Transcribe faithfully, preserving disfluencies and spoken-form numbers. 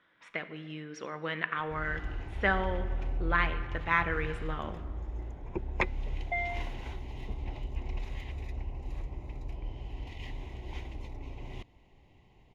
that we use, or when our cell life, the battery is low.